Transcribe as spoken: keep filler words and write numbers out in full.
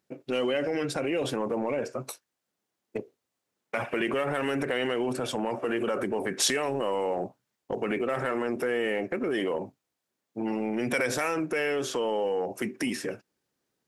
Yo voy a comenzar yo, si no te molesta. Las películas realmente que a mí me gustan son más películas tipo ficción o, o películas realmente, ¿qué te digo? Mm, interesantes o ficticias.